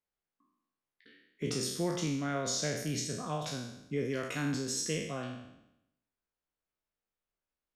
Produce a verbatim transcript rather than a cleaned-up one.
It is fourteen miles southeast of Alton, near the Arkansas state line.